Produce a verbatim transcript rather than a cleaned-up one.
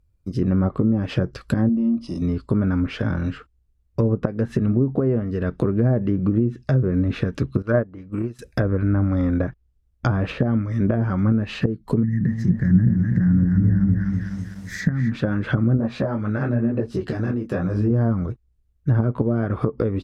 egi ni makumi ashatu kandi egi ni ikumi na mushanju. Obutagasi niburikweyongyera kuruga aha digurizi abiri n'eshatu kuza aha digurizi abiri na mwenda aha shaaha mwenda hamwe na shaaha ikumi n'edakiika anana n'itaano z'eihangwe. Shaaha mushanju hamwe na shaaha munaana n'edakiika anana n'itaano z'eihangwe nihakuba hariho ebicu.